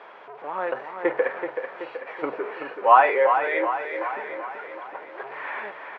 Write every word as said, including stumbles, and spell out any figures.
Why? Why? Why airplane?